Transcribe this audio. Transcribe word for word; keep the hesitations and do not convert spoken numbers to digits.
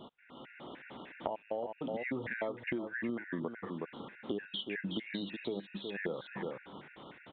All you have to remember is to be sincere.